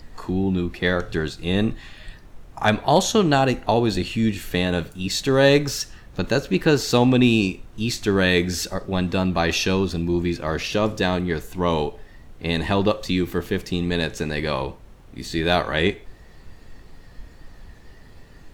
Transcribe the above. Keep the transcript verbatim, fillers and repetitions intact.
cool new characters in. I'm also not a, always a huge fan of Easter eggs, but that's because so many Easter eggs, are, when done by shows and movies, are shoved down your throat and held up to you for fifteen minutes, and they go, "You see that, right?"